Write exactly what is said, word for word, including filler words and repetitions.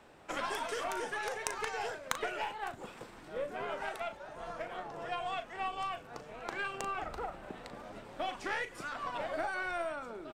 Retreat!